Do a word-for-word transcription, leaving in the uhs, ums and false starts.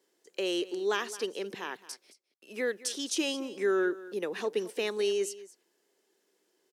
a lasting impact. You're teaching, you're, you know, helping families